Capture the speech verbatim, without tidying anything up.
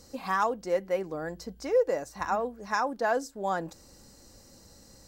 How did they learn to do this? How, how does one